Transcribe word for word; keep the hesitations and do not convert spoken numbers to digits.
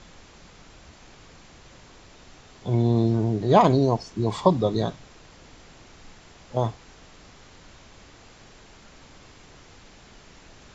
مم، يعني يف- يفضل يعني. اه.